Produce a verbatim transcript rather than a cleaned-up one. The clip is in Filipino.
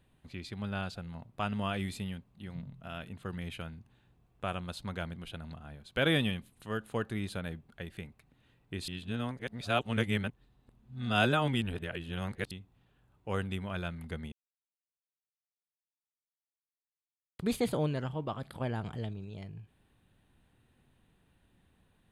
Magsisimula, saan mo, paano mo ayusin yung, yung uh, information para mas magamit mo siya ng maayos. Pero yun yun, for, fourth reason, I, I think, is you don't get misal kung nag-game, mala kung minyo, you don't get or hindi mo alam gamit. Business owner ako, bakit ko kailangan alamin yan?